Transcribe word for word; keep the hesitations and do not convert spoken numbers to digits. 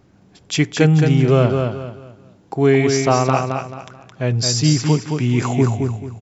chicken liver, kueh salat, and seafood bihun.